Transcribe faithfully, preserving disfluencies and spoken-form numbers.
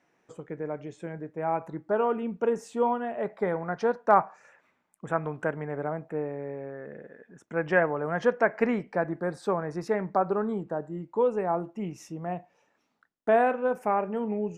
che della gestione dei teatri, però l'impressione è che una certa, usando un termine veramente spregevole, una certa cricca di persone si sia impadronita di cose altissime per farne un uso